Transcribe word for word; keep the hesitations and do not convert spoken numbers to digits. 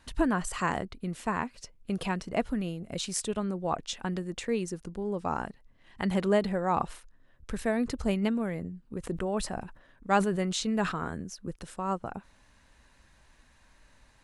Toponas had, in fact, encountered Eponine as she stood on the watch under the trees of the boulevard, and had led her off, preferring to play Nemorin with the daughter rather than Schinderhannes with the father.